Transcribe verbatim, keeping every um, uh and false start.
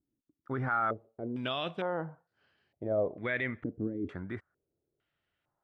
We have another, you know, wedding preparation. This